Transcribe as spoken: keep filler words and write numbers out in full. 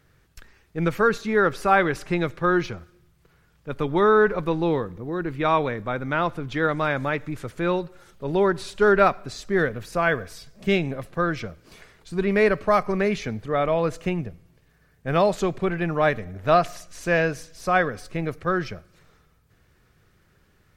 In the first year of Cyrus, king of Persia, that the word of the Lord, the word of Yahweh, by the mouth of Jeremiah might be fulfilled, the Lord stirred up the spirit of Cyrus, king of Persia, so that he made a proclamation throughout all his kingdom, and also put it in writing. Thus says Cyrus, king of Persia,